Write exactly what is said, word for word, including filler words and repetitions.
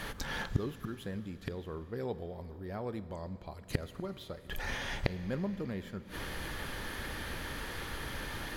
Those groups and details are available on the Reality Bomb podcast website. A minimum donation